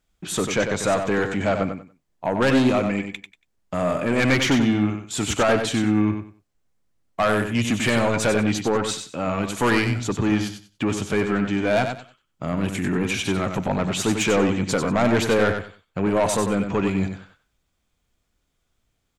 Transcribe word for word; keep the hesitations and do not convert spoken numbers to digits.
So check us out there if you haven't already. I make uh, and, and make sure you subscribe to our YouTube channel, Inside N D Sports. Uh, it's free, so please do us a favor and do that. Um, if you're interested in our Football Never Sleep show, you can set reminders there. And we've also been putting